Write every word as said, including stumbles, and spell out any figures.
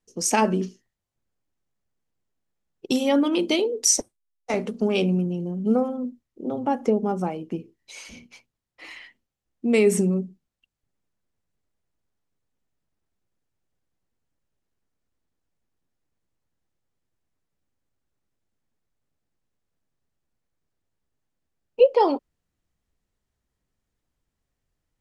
sabe? E eu não me dei muito certo com ele, menina. Não, não bateu uma vibe. Mesmo. Então,